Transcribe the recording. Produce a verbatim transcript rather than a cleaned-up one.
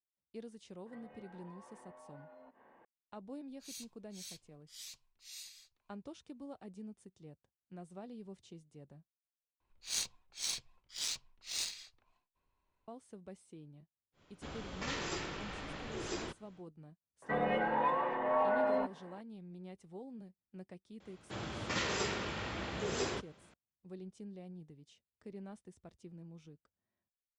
и разочарованно переглянулся с отцом. Обоим ехать никуда не хотелось. Антошке было одиннадцать лет, назвали его в честь деда. Купался в бассейне, и теперь в море он чувствовал себя свободно, словно и не горел желанием менять волны на какие-то экскурсии. Его отец, Валентин Леонидович, коренастый спортивный мужик,